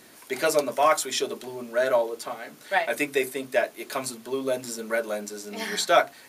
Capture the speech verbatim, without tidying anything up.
because on the box we show the blue and red all the time. Right. I think they think that it comes with blue lenses and red lenses and you're stuck.